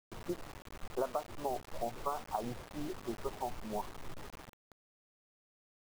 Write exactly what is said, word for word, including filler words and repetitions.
L'abattement prend fin à l'issue de soixante mois.